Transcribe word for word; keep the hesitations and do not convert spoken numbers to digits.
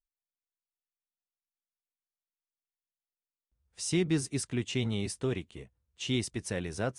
Все без исключения историки, чьей специализацией